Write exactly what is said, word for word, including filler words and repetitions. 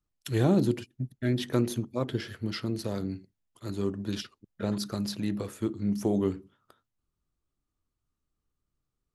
Ja, also du bist eigentlich ganz sympathisch, ich muss schon sagen. Also du bist schon ein ganz, ganz lieber für ein Vogel.